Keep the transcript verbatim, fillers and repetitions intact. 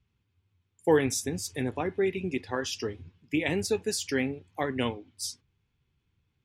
For instance, in a vibrating guitar string, the ends of the string are nodes.